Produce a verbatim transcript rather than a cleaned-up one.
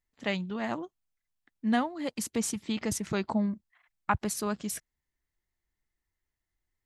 traindo ela. Não especifica se foi com a pessoa que